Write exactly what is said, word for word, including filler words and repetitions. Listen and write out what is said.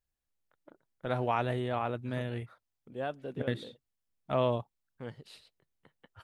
يا لهو عليا وعلى دماغي. دي هبدة دي ولا ماشي. ايه؟ اه. ماشي.